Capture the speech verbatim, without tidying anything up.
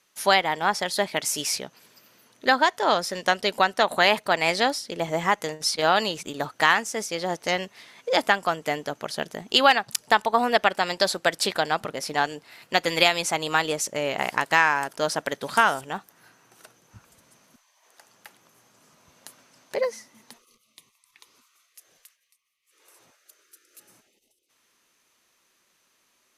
fuera, ¿no? Hacer su ejercicio. Los gatos, en tanto y cuanto juegues con ellos y les des atención y, y los canses y ellos estén, ellos están contentos, por suerte. Y bueno, tampoco es un departamento súper chico, ¿no? Porque si no, no tendría mis animales eh, acá todos apretujados, ¿no? Pero es-